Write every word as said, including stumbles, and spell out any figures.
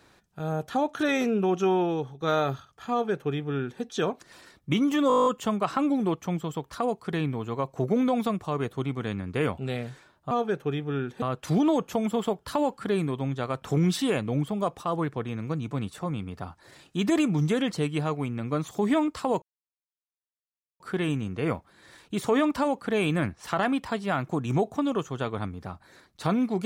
아, 타워크레인 노조가 파업에 돌입을 했죠. 민주노총과 한국노총 소속 타워크레인 노조가 고공농성 파업에 돌입을 했는데요. 네. 파업에 돌입을 했... 아, 두 노총 소속 타워크레인 노동자가 동시에 농성과 파업을 벌이는 건 이번이 처음입니다. 이들이 문제를 제기하고 있는 건 소형 타워크레인인데요. 이 소형 타워크레인은 사람이 타지 않고 리모컨으로 조작을 합니다. 전국에